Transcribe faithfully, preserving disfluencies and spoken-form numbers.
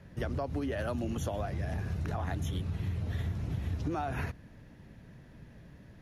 飲多杯嘢咯，冇乜所謂嘅，有閒錢咁啊。